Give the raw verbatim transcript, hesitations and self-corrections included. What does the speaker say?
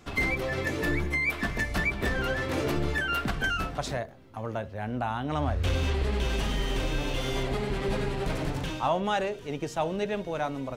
പക്ഷേ അവളുടെ രണ്ടാങ്ങളമാർ അവന്മാർ എനിക്ക് സൗന്ദര്യം പോരാന്നും പറഞ്ഞു